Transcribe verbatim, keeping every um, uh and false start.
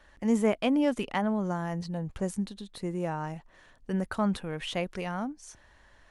And is there any of the animal lines known pleasanter to the eye than the contour of shapely arms?